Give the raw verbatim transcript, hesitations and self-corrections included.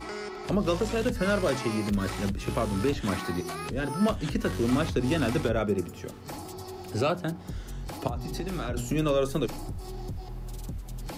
Ama Galatasaray'da Fenerbahçe yedi maç, şey pardon beş maçta değil. Yani bu ma- iki takımın maçları genelde berabere bitiyor. Zaten Fatih Terim ve Ersun Yanal arasında